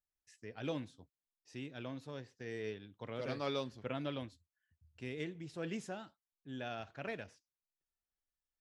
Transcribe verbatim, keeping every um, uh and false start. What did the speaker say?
este, Alonso, ¿sí? Alonso, este, el corredor. Fernando Alonso. Fernando Alonso. Que él visualiza las carreras.